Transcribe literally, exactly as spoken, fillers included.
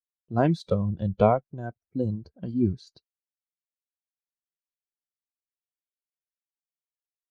Limestone and dark knapped flint are used.